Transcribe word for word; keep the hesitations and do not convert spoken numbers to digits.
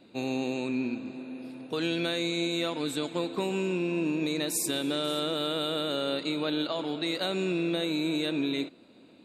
قل من يرزقكم من السماء والأرض أم من يملك